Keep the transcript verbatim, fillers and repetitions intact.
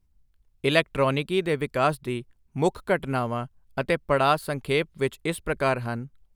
ਇਲੈਕਟ੍ਰੌਨਿਕੀ ਦੇ ਵਿਕਾਸ ਦੀ ਮੁੱਖ ਘਟਨਾਵਾਂ ਅਤੇ ਪੜਾਅ ਸੰਖੇਪ ਵਿੱਚ ਇਸ ਪ੍ਰਕਾਰ ਹਨ